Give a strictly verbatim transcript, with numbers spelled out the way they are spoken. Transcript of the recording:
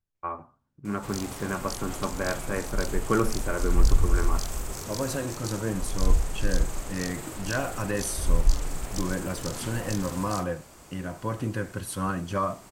a una condizione abbastanza avversa e sarebbe, quello sì sarebbe molto problematico. Ma poi sai che cosa penso? Cioè, eh, già adesso, dove la situazione è normale, i rapporti interpersonali già